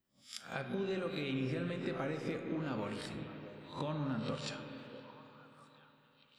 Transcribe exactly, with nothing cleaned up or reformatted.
Acude lo que inicialmente parece un aborigen, con una antorcha.